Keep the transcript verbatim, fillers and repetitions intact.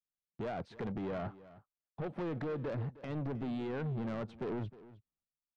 yeah, it's going to be a hopefully a good end of the year. You know, it's it was